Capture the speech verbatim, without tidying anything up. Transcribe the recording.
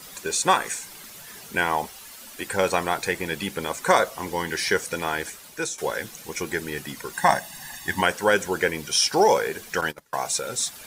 this knife. Now, because I'm not taking a deep enough cut, I'm going to shift the knife this way, which will give me a deeper cut. If my threads were getting destroyed during the process,